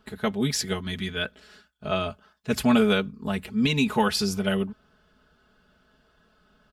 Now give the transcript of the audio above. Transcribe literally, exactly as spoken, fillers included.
a couple weeks ago, maybe that uh, that's one of the like mini courses that I would